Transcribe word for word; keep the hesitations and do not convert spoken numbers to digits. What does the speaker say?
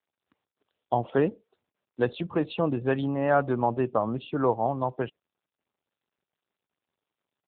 En fait, la suppression des alinéas demandée par Monsieur Laurent n'empêche